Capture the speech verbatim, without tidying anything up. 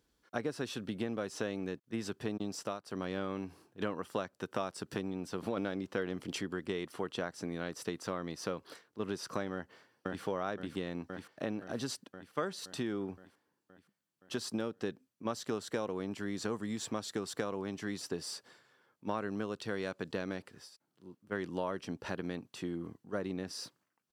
I guess I should begin by saying that these opinions, thoughts are my own. They don't reflect the thoughts, opinions of one ninety-third Infantry Brigade, Fort Jackson, the United States Army. So a little disclaimer before I begin. And I just first to just note that musculoskeletal injuries, overuse musculoskeletal injuries, this modern military epidemic, this very large impediment to readiness,